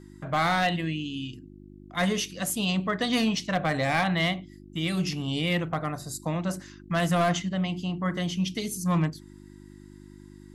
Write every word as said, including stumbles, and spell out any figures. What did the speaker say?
trabalho e a gente, assim, é importante a gente trabalhar, né? Ter o dinheiro, pagar nossas contas, mas eu acho também que é importante a gente ter esses momentos